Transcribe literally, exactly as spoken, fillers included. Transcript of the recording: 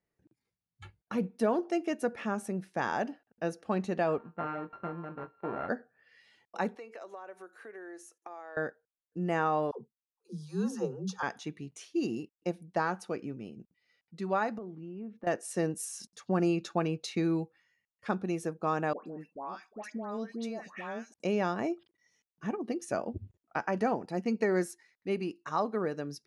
I don't think it's a passing fad, as pointed out by term number four. I think a lot of recruiters are now using ChatGPT, if that's what you mean. Do I believe that since twenty twenty-two, companies have gone out with technology that has A I? I don't think so. I don't. I think there is maybe algorithms